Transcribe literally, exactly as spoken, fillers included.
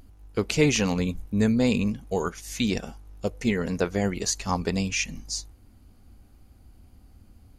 Occasionally, Nemain or Fia appear in the various combinations.